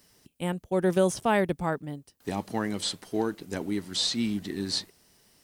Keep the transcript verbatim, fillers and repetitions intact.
and Porterville's fire department. The outpouring of support that we have received is